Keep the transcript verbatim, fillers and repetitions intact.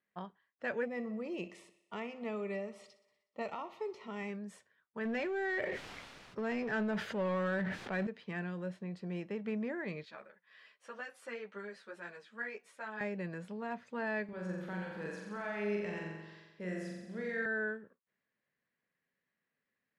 that within weeks, I noticed that oftentimes when they were laying on the floor by the piano listening to me, they'd be mirroring each other. So let's say Bruce was on his right side and his left leg was in front of his right and his rear